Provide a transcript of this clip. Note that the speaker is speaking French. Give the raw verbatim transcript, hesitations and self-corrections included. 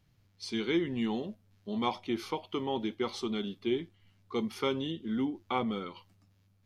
Ces réunions ont marqué fortement des personnalités comme Fannie Lou Hamer.